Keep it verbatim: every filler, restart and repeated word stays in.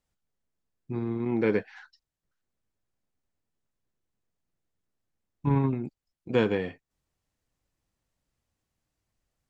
음, 네네. 음, 네네.